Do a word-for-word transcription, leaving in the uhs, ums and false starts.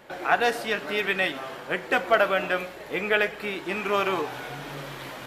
அரசியல் தீர்வினை எட்டப்பட வேண்டும். எங்களுக்கு இன்றொரு